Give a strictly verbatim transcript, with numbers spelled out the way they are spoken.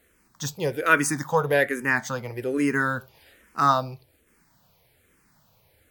just, you know, obviously the quarterback is naturally going to be the leader. Um,